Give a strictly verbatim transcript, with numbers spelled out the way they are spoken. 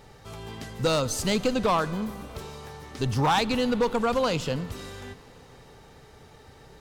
the snake in the garden, the dragon in the book of Revelation,